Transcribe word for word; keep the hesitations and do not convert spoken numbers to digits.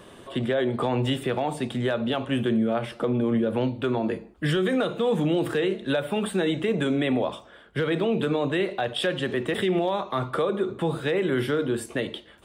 qu'il y a une grande différence et qu'il y a bien plus de nuages comme nous lui avons demandé. Je vais maintenant vous montrer la fonctionnalité de mémoire. Je vais donc demander à ChatGPT, écris-moi un code pour créer le jeu de Snake.